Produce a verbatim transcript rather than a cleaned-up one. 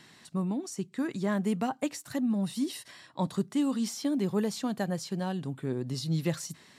ce moment, c'est qu'il y a un débat extrêmement vif entre théoriciens des relations internationales, donc euh, des universités